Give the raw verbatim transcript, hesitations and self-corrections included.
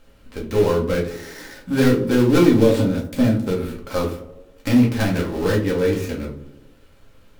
the door, but there there really wasn't a sense of, of any kind of regulation of